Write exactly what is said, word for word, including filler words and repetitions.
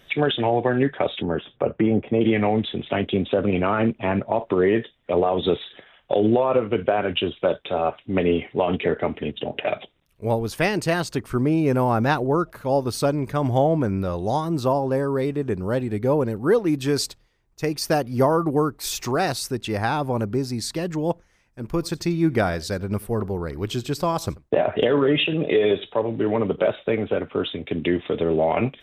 customers and all of our new customers. But being Canadian-owned since nineteen seventy-nine and operated allows us a lot of advantages that uh, many lawn care companies don't have. Well, it was fantastic for me. You know, I'm at work, all of a sudden come home, and the lawn's all aerated and ready to go. And it really just takes that yard work stress that you have on a busy schedule and puts it to you guys at an affordable rate, which is just awesome. Yeah, aeration is probably one of the best things that a person can do for their lawn.